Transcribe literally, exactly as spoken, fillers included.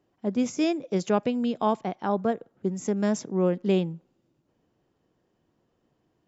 Addisyn is dropping me off at Albert Winsemius Lane